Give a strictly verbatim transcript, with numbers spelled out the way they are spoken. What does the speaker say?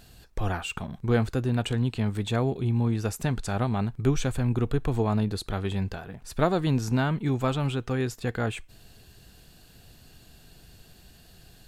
porażką. Byłem wtedy naczelnikiem wydziału i mój zastępca, Roman, był szefem grupy powołanej do sprawy Ziętary. Sprawę więc znam i uważam, że to jest jakaś